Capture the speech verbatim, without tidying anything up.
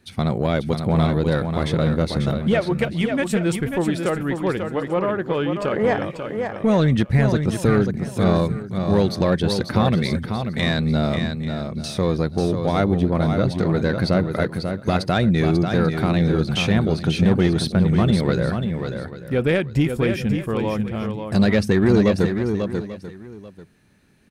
To find out why, what's going on over there. Why should I invest in that? Yeah, well, you yeah, mentioned well, this before we started recording. What, what article are you talking yeah, about? Yeah. Well, I mean, Japan's like the third uh, world's largest economy, and, uh, and uh, so I was like, well, why would you want to invest over there? Because I, I, last I knew, their economy was in shambles because nobody was spending money over there. Yeah, they had deflation for a long time, and I guess they really love their.